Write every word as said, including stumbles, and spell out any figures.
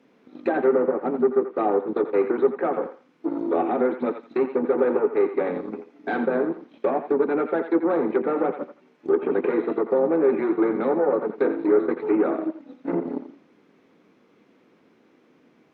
scattered over hundreds of thousands of acres of cover. The hunters must seek until they locate game, and then stalk to within effective range of their weapon, which in the case of the bowman is usually no more than fifty or sixty yards.